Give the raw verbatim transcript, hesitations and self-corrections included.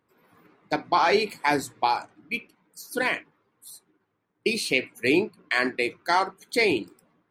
The bike has bit frames, D-shaped ring and a curved chain.